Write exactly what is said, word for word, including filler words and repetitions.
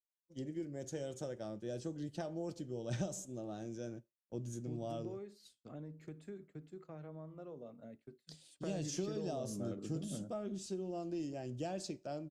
Yeni bir meta yaratarak anlatıyor. Yani çok Rick and Morty bir olay aslında bence hani o dizinin Bu The varlığı. Boys hani kötü kötü kahramanlar olan, yani kötü süper Ya güçleri şöyle aslında olanlardı, kötü değil mi? süper güçleri olan değil. Yani gerçekten